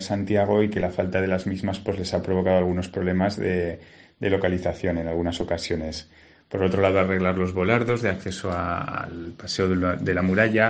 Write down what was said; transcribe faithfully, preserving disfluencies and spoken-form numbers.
Santiago y que la falta de las mismas pues les ha provocado algunos problemas de, de localización en algunas ocasiones. Por otro lado, arreglar los volardos de acceso a, al paseo de la, de la muralla,